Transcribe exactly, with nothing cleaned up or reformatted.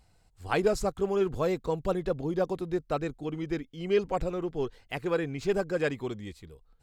Virus আক্রমণের ভয়ে কোম্পানিটা বহিরাগতদের তাদের কর্মীদের ইমেল পাঠানোর ওপর একেবারে নিষেধাজ্ঞা জারি করে দিয়েছিল।